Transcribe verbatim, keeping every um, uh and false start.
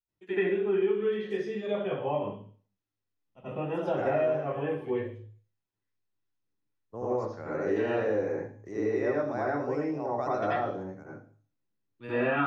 Termino o livro e esqueci de ligar minha avó, mano. Ela tá dentro da terra, a mãe foi. Nossa, cara, aí é, é, é, a, é a mãe ao quadrado, né, cara? É.